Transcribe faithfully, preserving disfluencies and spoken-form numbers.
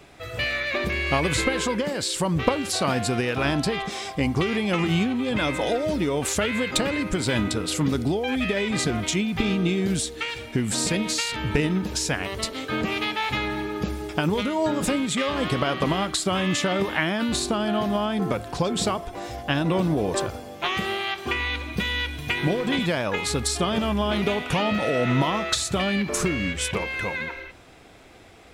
I'll have special guests from both sides of the Atlantic, including a reunion of all your favourite telly presenters from the glory days of G B News who've since been sacked. And we'll do all the things you like about the Mark Steyn Show and Steyn Online, but close up and on water. More details at steyn online dot com or mark steyn cruise dot com.